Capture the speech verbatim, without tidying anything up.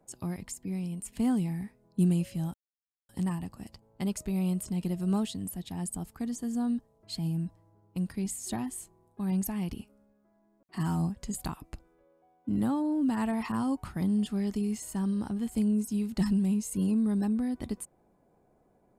or experience failure, you may feel inadequate and experience negative emotions such as self-criticism, shame, increased stress, or anxiety. How to stop. No matter how cringeworthy some of the things you've done may seem, remember that it's